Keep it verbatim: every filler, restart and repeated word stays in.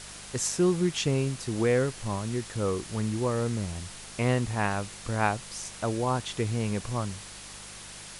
a silver chain to wear upon your coat when you are a man, and have, perhaps, a watch to hang upon it.